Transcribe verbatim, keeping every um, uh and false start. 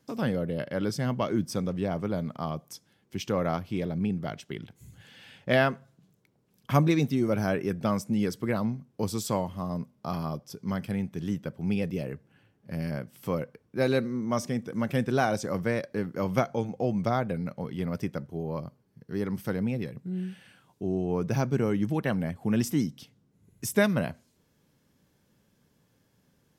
att han gör det. Eller så är han bara utsänd av djävulen att förstöra hela min världsbild. Eh, han blev intervjuad här i ett danskt nyhetsprogram. Och så sa han att man kan inte lita på medier. Eh, för, eller man, ska inte, man kan inte lära sig av, av, om omvärlden genom att titta på, genom att följa medier. Mm. Och det här berör ju vårt ämne, journalistik. Stämmer det?